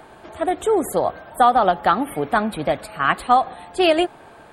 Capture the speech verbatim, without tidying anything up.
他的住所遭到了港府当局的查抄，这也令